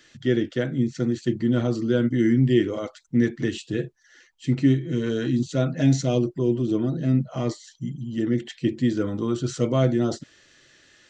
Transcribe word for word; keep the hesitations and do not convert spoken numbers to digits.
gereken, insanı işte güne hazırlayan bir öğün değil. O artık netleşti. Çünkü e, insan en sağlıklı olduğu zaman, en az yemek tükettiği zaman. Dolayısıyla sabahleyin aslında